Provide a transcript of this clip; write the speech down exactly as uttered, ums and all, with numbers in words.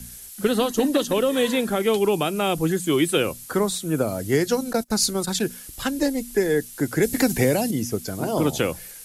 그래서 좀 더 저렴해진 가격으로 만나보실 수 있어요. 그렇습니다. 예전 같았으면 사실 팬데믹 때 그 그래픽카드 대란이 있었잖아요. 그렇죠.